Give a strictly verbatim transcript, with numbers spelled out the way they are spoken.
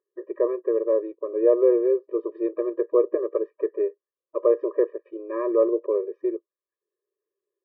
Prácticamente, ¿verdad? Y cuando ya lo ves lo suficientemente fuerte, me parece que te aparece un jefe final o algo por el estilo.